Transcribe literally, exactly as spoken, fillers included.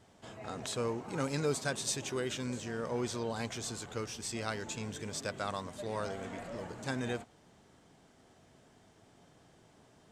Um, so, you know, in those types of situations, you're always a little anxious as a coach to see how your team's going to step out on the floor. They're going to be a little bit tentative.